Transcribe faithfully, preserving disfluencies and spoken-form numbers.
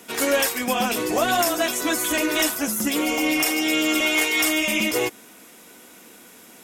For everyone, whoa, that's missing is the sea.